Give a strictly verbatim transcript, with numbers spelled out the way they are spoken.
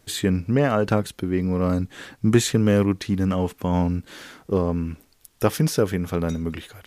Ein bisschen mehr Alltagsbewegung rein, ein bisschen mehr Routinen aufbauen. Ähm, da findest du auf jeden Fall deine Möglichkeit.